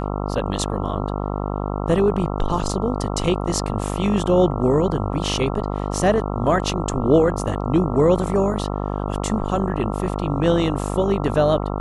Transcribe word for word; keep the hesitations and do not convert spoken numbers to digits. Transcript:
said Miss Gramond. "That it would be possible to take this confused old world and reshape it, set it marching towards that new world of yours, of two hundred fifty million fully developed